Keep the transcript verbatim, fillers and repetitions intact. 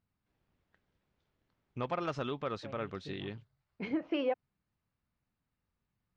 No para la salud, pero sí para el Bueno, sí, bolsillo. bueno. Sí, yo